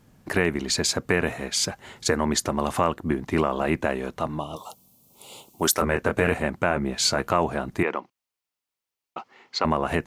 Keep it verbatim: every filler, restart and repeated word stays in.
kreivillisessä perheessä sen omistamalla Falkbyn tilalla Itä-Götanmaalla. Muistamme, että perheen päämies sai kauhean tiedon samalla hetki